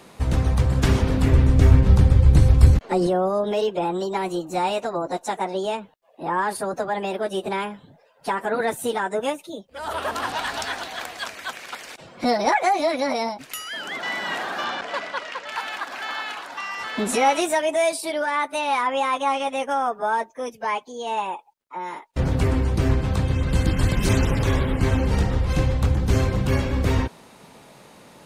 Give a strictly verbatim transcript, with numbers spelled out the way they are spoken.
अयो मेरी बहन ही ना जीत जाए, तो बहुत अच्छा कर रही है यार। शो तो पर मेरे को जीतना है, क्या करूँ, रस्सी ला दोगे उसकी? जी सभी तो शुरुआत है, अभी आगे आगे देखो बहुत कुछ बाकी है। आ...